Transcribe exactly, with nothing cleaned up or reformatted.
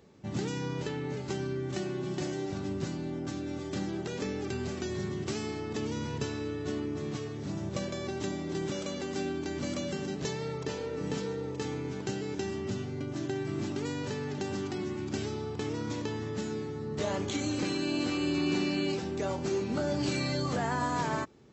Dan kini kau pun menghilang.